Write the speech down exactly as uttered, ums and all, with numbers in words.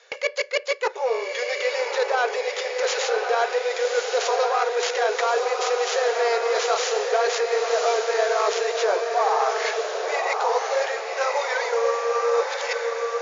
Günü gelince derdini kim taşısın? Derdini gönülde sana varmışken, kalbin seni sevmeye niye satsın? Ben seninle ölmeye razıyken bak, biri kollarımda uyuyor.